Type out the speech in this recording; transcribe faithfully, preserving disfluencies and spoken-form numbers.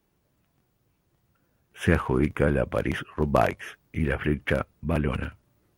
Se adjudica la París-Roubaix y la Flecha Valona.